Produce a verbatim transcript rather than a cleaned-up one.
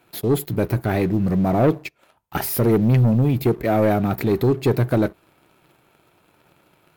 ሶስት በተካሄዱ ምርመራዎች አስር የሚሆኑ ኢትዮጵያውያን አትሌቶች የተከለከሉ